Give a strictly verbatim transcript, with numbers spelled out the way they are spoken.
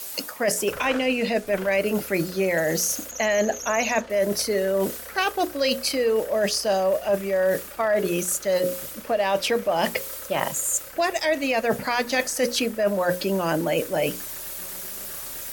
Chrissy, I know you have been writing for years, and I have been to probably two or so of your parties to put out your book. Yes. What are the other projects that you've been working on lately?